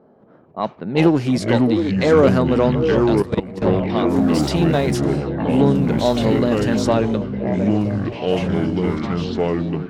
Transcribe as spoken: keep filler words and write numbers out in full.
Up the middle, he's got the aero helmet on, as we can tell apart from his teammates. Lund on the left-hand side in the